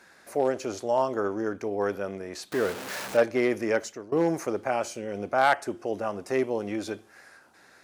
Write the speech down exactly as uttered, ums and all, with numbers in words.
four inches longer rear door than the Spirit. That gave the extra room for the passenger in the back to pull down the table and use it